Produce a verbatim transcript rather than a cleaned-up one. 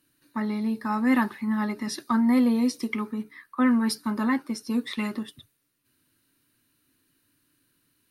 Jalgpalliliiga veerandfinaalides on neli Eesti klubi, kolm võistkonda Lätist ja üks Leedust.